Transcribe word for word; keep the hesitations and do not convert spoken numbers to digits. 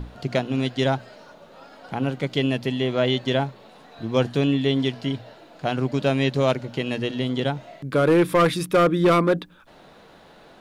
kan dhume jira kan harka kennatillee baay'ee jira dubartoonni illee jirti kan rukutamee too harka kennatillee jira garee faashistaa Abiy Ahmed